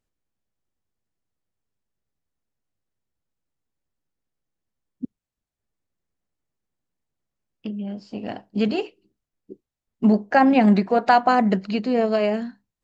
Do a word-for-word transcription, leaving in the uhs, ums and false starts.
Iya sih Kak. Jadi bukan yang di kota padat gitu ya Kak ya?